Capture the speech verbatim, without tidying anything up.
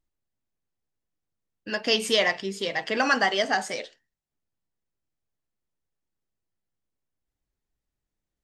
No, que hiciera, que hiciera. ¿Qué lo mandarías a hacer?